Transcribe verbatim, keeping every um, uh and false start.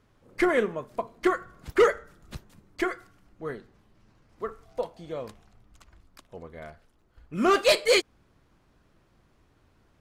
Come here, little motherfucker. Come here. Come here. Come here. Where is? Where the fuck you go? Oh my god. Look at this.